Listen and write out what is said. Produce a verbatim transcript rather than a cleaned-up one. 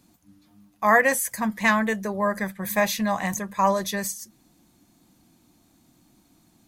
Artists compounded the work of professional anthropologists.